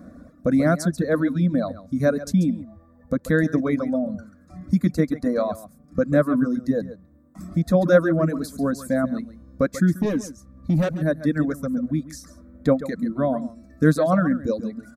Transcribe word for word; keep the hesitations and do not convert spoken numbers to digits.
But he answered to every email. He had a team, but carried the weight alone. He could take a day off, but never really did. He told everyone it was for his family, but truth is, he hadn't had dinner with them in weeks. Don't get me wrong, there's honor in building,